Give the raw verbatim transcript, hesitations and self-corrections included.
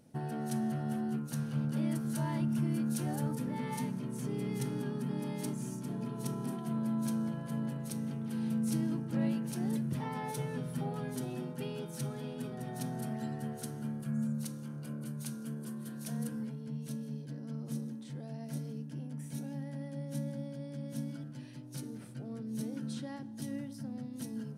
If I could go back to the start, to break the pattern forming between us, a needle dragging thread to form the chapters only